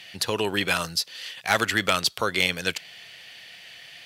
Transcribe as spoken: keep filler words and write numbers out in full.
in total rebounds, average rebounds per game, and they're